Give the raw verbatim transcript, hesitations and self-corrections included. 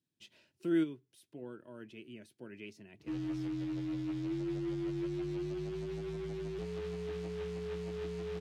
through sport or you know sport adjacent activities.